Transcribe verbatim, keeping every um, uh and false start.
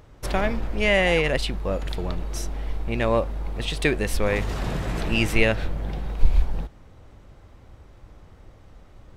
this time. Yay, it actually worked for once. You know what? Let's just do it this way. It's easier.